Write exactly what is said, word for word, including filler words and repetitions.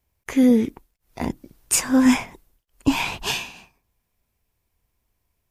그, 저...